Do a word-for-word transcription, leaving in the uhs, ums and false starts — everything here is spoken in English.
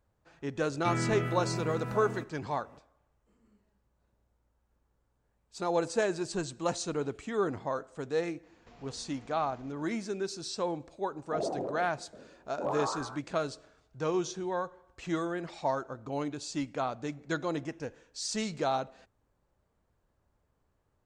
It does not say, blessed are the perfect in heart. It's not what it says. It says, blessed are the pure in heart, for they will see God. And the reason this is so important for us to grasp uh, this is because those who are pure in heart are going to see God. They, they're going to get to see God.